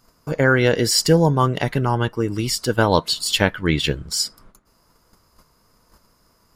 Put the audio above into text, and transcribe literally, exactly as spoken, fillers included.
area is still among economically least developed Czech regions.